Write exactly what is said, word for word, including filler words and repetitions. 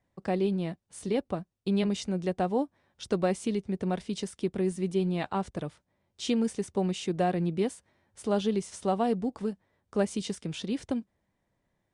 поколение слепо и немощно для того, чтобы осилить метаморфические произведения авторов, чьи мысли с помощью дара небес сложились в слова и буквы классическим шрифтом,